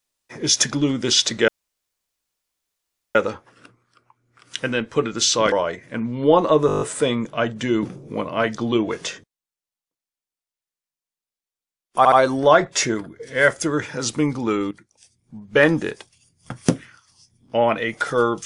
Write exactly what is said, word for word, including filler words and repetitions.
is to glue this together and then put it aside to dry. And one other thing I do when I glue it, I like to, after it has been glued, bend it on a curved